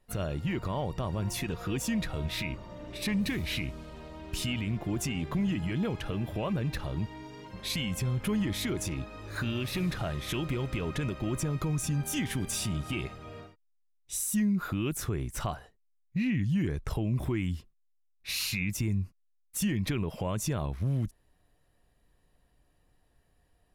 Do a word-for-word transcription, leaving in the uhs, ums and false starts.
在粤港澳大湾区的核心城市深圳市，毗邻国际工业原料城华南城，是一家专业设计和生产手表表针的国家高新技术企业。星河璀璨，日月同辉，时间见证了华夏五